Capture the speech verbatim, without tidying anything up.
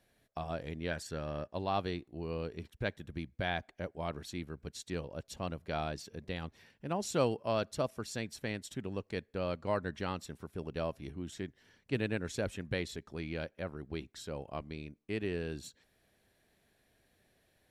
Uh, and, yes, uh, Olave uh, expected to be back at wide receiver, but still a ton of guys uh, down. And also uh, tough for Saints fans, too, to look at uh, Gardner Johnson for Philadelphia, who should get an interception basically uh, every week. So, I mean, it is